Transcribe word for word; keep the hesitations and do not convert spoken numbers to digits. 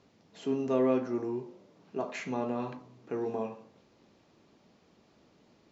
Sundarajulu Lakshmana Perumal